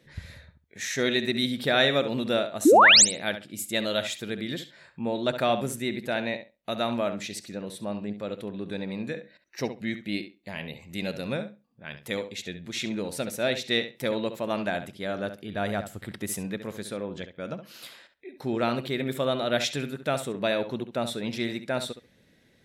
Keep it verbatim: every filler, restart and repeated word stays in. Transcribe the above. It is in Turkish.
Şöyle de bir hikaye var, onu da aslında hani her isteyen araştırabilir. Molla Kabız diye bir tane adam varmış eskiden Osmanlı İmparatorluğu döneminde. Çok büyük bir yani din adamı. Yani teo, işte bu şimdi olsa mesela işte teolog falan derdik ya, İlahiyat Fakültesinde profesör olacak bir adam. Kur'an-ı Kerim'i falan araştırdıktan sonra, bayağı okuduktan sonra, inceledikten sonra